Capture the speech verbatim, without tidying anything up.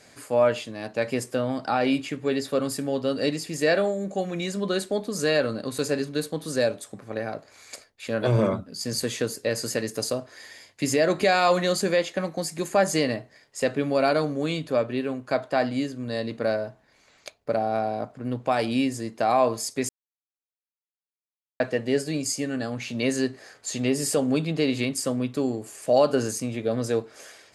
forte, né? Até a questão. Aí, tipo, eles foram se moldando. Eles fizeram um comunismo dois ponto zero, né? O socialismo dois ponto zero, desculpa, eu falei errado. China Aham. é socialista só. Fizeram o que a União Soviética não conseguiu fazer, né? Se aprimoraram muito, abriram capitalismo, né, ali pra, pra, no país e tal. Até desde o ensino, né? Um chinês, os chineses são muito inteligentes, são muito fodas, assim, digamos. Eu,